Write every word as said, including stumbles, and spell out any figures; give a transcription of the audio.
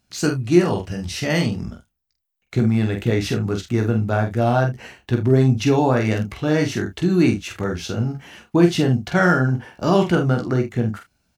of guilt and shame. Communication was given by God to bring joy and pleasure to each person, which in turn ultimately con-